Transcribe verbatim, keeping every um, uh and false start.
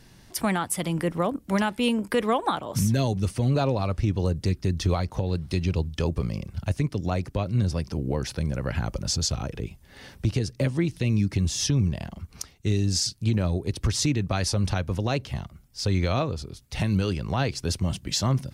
We're not setting good role. We're not being good role models. No, the phone got a lot of people addicted to, I call it digital dopamine. I think the like button is like the worst thing that ever happened to society, because everything you consume now is, you know, it's preceded by some type of a like count. So you go, oh, this is ten million likes. This must be something.